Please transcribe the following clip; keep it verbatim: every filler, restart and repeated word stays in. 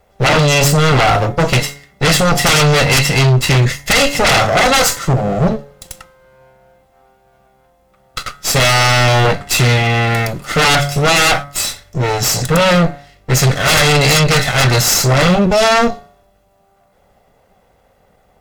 Like using a lava bucket. This will turn it into fake lava. Oh, that's cool. So, to craft that, there's glue, there's an iron ingot and a slime ball.